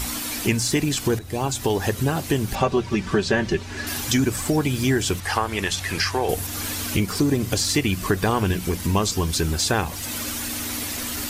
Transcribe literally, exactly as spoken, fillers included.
In cities where the gospel had not been publicly presented due to forty years of communist control, including a city predominant with Muslims in the south.